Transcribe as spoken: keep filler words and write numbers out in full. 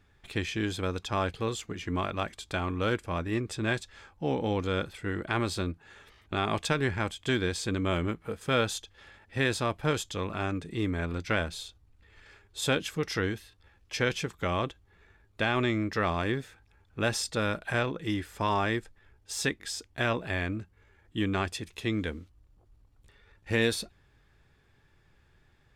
issues of other titles which you might like to download via the internet or order through Amazon. Now, I'll tell you how to do this in a moment, but first, here's our postal and email address. Search for Truth, Church of God, Downing Drive, Leicester L E five six L N, United Kingdom. Here's